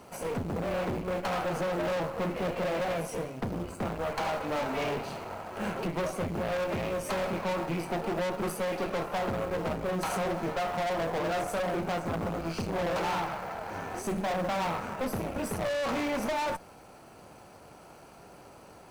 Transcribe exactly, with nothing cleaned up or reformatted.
Libertadas ou não, porque crescem, tudo está guardado na mente. O que você quer, nem sempre condiz com o que o outro sente. Eu tô falando uma canção que dá cola, coração e faz a mão de chorar. Se faltar, eu sempre sorri esvaziado.